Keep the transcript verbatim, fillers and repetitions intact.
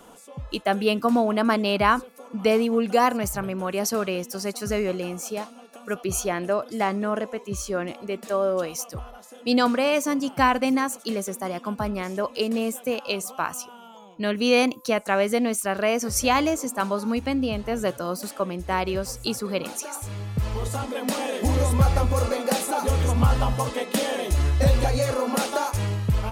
y también como una manera de divulgar nuestra memoria sobre estos hechos de violencia, propiciando la no repetición de todo esto. Mi nombre es Angie Cárdenas y les estaré acompañando en este espacio. No olviden que a través de nuestras redes sociales estamos muy pendientes de todos sus comentarios y sugerencias. Por sangre muere, unos matan por venganza y otros matan porque quieren. El que a hierro mata